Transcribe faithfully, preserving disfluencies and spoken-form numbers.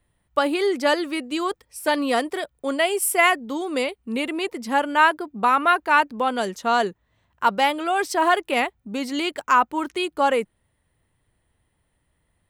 पहिल जलविद्युत सन्यन्त्र उन्नैस सए दू मे निर्मित झरनाक बामा कात बनल छल आ बैंगलोर शहरकेँ बिजलीक आपूर्ति करैत।